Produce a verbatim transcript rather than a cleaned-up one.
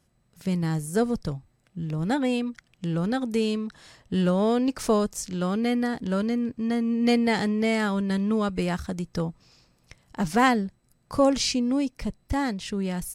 ונעזוב אותו. לא נרים, לא נרדים, לא נקפוץ, לא ננע, לא ננענע או ננוע ביחד איתו. אבל כל שינוי קטן שהוא יעשה